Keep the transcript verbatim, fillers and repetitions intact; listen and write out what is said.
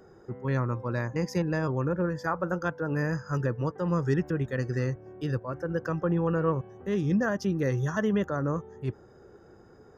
போய் அவனை போல. நெக்ஸ்ட் சீன்ல ஓனரோட ஷாப்பை தான் காட்டுறாங்க. அங்க மொத்தமா வெறிச்சோடி கிடக்குது. இதை பார்த்து அந்த கம்பெனி ஓனரும் ஏய் என்ன ஆச்சு இங்க யாரையுமே காணோம்.